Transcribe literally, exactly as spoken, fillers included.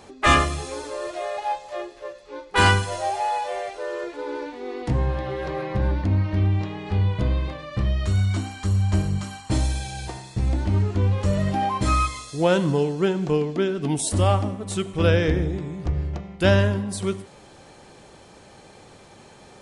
When marimba rhythm starts to play, dance with